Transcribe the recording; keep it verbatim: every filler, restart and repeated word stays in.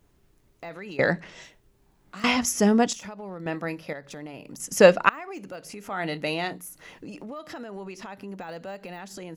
every year. I have so much trouble remembering character names. So if I read the book too far in advance, we'll come and we'll be talking about a book, and Ashley and